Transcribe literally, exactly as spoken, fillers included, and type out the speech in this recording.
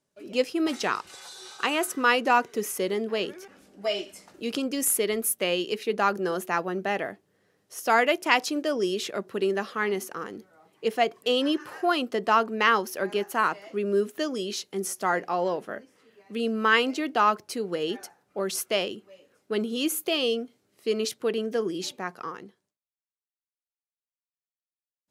Give him a job. I ask my dog to sit and wait. Wait. You can do sit and stay if your dog knows that one better. Start attaching the leash or putting the harness on. If at any point the dog mouths or gets up, remove the leash and start all over. Remind your dog to wait or stay. When he's staying, finish putting the leash back on.